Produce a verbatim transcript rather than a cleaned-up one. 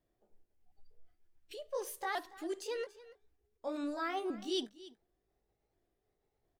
People start putting online gigs.